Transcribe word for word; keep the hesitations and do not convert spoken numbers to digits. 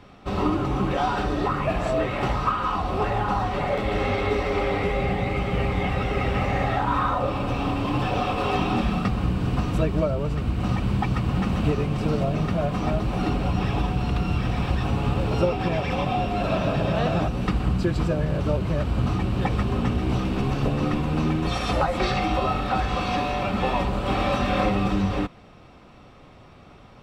It's like what, I wasn't getting to the line fast enough. Adult camp. Church is having an adult camp. I hate people on time for sitting in the